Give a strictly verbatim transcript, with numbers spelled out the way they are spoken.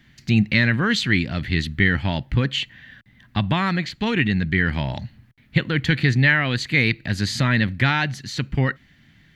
sixteenth anniversary of his beer hall putsch, a bomb exploded in the beer hall. Hitler took his narrow escape as a sign of God's support